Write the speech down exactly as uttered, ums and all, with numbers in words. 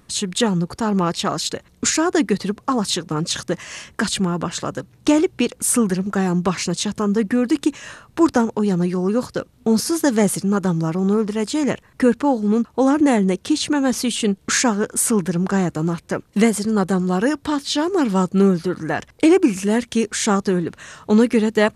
Açıb canını qurtarmağa çalışdı. Uşağı da götürüb alaçıqdan çıxdı. Qaçmağa başladı. Gəlib bir sıldırım qayanın başına çatanda gördü ki, buradan o yana yolu yoxdur. Onsuz da vəzirin adamları onu öldürəcəklər. Körpə oğlunun onların əlinə keçməməsi üçün uşağı sıldırım qayadan atdı. Vəzirin adamları padşahın arvadını öldürdülər. Elə bildilər ki, uşağı da ölüb. Ona görə də